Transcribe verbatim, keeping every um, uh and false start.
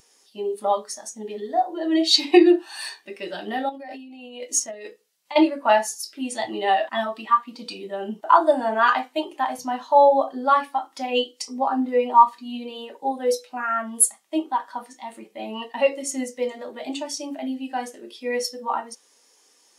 uni vlogs, that's going to be a little bit of an issue because I'm no longer at uni. So any requests, please let me know and I'll be happy to do them. But other than that, I think that is my whole life update, what I'm doing after uni, all those plans. I think that covers everything. I hope this has been a little bit interesting for any of you guys that were curious with what I was